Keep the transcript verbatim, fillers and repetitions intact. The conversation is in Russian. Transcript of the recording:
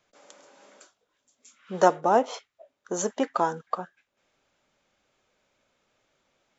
добавь запеканка